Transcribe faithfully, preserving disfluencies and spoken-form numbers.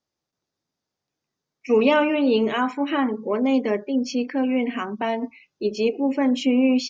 主要运营阿富汗国内的定期客运航班以及部分区域线